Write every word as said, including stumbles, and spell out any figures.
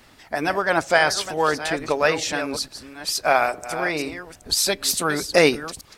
And then we're going to fast forward to Galatians uh, three, six through eight.